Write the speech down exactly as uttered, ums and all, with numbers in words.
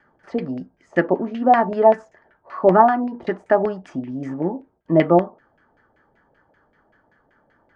V středí se používá výraz chování představující výzvu nebo